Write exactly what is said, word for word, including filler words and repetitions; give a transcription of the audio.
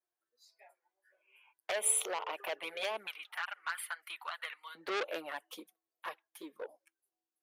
Es la academia militar más antigua del mundo en activo.